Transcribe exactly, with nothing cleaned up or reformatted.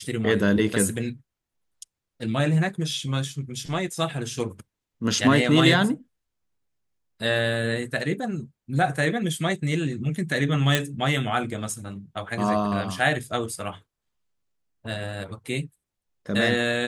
اشتري ايه ميه. ده ليه بس كده؟ بن... الميه اللي هناك مش مش مش ميه صالحه للشرب. مش يعني ميه هي نيل ميه يعني؟ آه تقريبا، لا تقريبا مش ميه نيل، ممكن تقريبا ميه ميه معالجه مثلا او حاجه زي كده، مش اه. عارف قوي بصراحه. آه اوكي. تمام. آه